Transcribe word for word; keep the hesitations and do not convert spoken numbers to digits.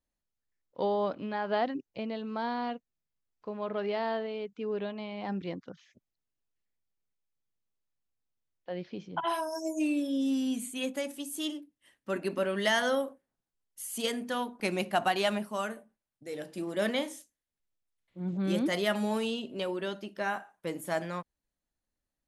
O nadar en el mar como rodeada de tiburones hambrientos. Está difícil. Ay, sí, está difícil porque por un lado siento que me escaparía mejor de los tiburones y Ujú. estaría muy neurótica pensando